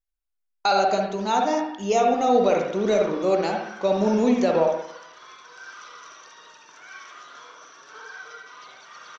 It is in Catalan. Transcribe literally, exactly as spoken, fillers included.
A la cantonada hi ha una obertura rodona com un ull de bou.